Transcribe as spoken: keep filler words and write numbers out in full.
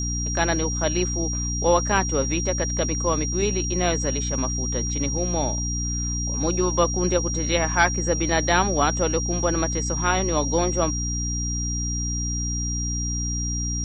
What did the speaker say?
kana ni uhalifu wa wakati wa vita katika mikoa miwili inayozalisha mafuta nchini humo. Kwa mujibu wa makundi ya kutetea haki za binadamu, watu waliokumbwa na mateso hayo ni wagonjwa